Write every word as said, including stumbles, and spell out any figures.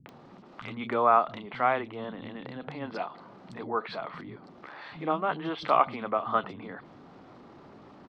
and you go out and you try it again, and it, and it pans out. It works out for you. You know, I'm not just talking about hunting here.